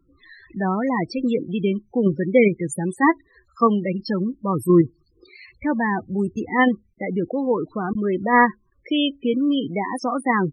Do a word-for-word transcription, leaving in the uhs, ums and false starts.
Đó là trách nhiệm đi đến cùng vấn đề được giám sát, không đánh trống bỏ dùi. Theo bà Bùi Thị An, đại biểu Quốc hội khóa mười ba, khi kiến nghị đã rõ ràng